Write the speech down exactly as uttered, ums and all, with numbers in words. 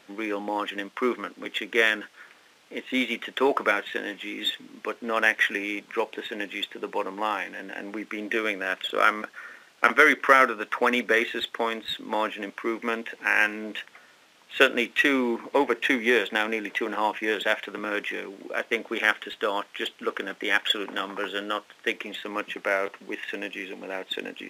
real margin improvement, which again, it's easy to talk about synergies, but not actually drop the synergies to the bottom line, and, and we've been doing that. So I'm I'm very proud of the twenty basis points margin improvement, and certainly two over two years now, nearly two and a half years after the merger, I think we have to start just looking at the absolute numbers and not thinking so much about with synergies and without synergies.